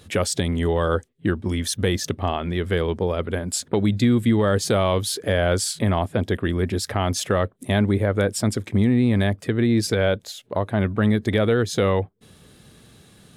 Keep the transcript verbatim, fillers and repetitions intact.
adjusting your your beliefs based upon the available evidence. But we do view ourselves as an authentic religious construct, and we have that sense of community and activities that all kind of bring it together. So